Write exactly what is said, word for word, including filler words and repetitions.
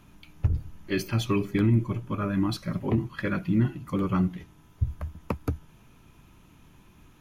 Esta solución incorpora además carbono, gelatina y colorante.